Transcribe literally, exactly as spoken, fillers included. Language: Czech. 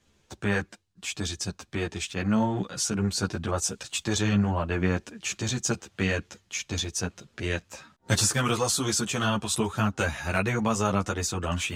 pět čtyřicet pět, ještě jednou, sedm set dvacet čtyři nula devět čtyřicet pět čtyřicet pět. Na Českém rozhlasu Vysočina posloucháte Radio Bazar a tady jsou další